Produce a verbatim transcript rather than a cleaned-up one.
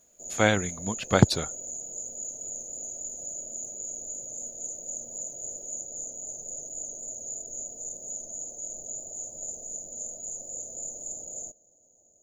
Faring much better.